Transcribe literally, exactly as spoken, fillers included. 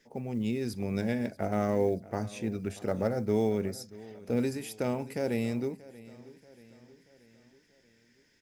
comunismo, né, ao Partido dos Trabalhadores. Então, eles estão querendo